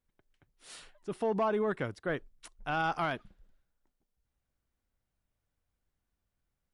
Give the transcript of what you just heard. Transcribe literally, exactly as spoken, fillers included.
It's a full body workout. It's great. Uh, all right.